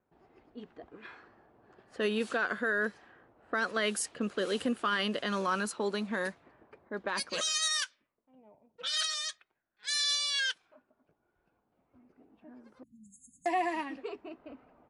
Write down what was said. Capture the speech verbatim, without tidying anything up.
eat them. So you've got her front legs completely confined, and Alana's holding her her back leg. I know. Bad.